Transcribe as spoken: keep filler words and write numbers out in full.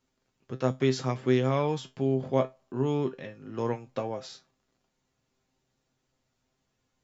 Pertapis Halfway House, Poh Huat Road and Lorong Tawas.